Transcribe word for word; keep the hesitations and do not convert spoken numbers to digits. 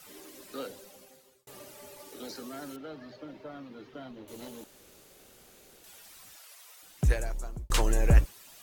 Good. Listen, man, it doesn't spend time in this family. Tarafım konu